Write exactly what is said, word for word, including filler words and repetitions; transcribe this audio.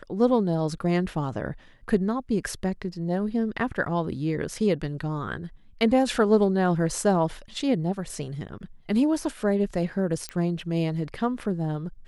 Little Nell's grandfather could not be expected to know him after all the years he had been gone. And as for Little Nell herself, she had never seen him, and he was afraid if they heard a strange man had come for them,